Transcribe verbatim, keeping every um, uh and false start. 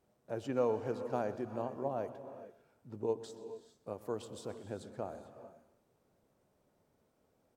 As you know, Hezekiah did not write the books, uh, First and Second Hezekiah.